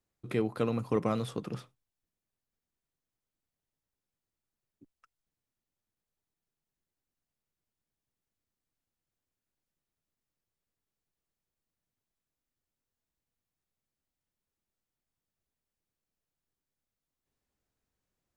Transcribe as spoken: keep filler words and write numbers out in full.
que busca lo mejor para nosotros.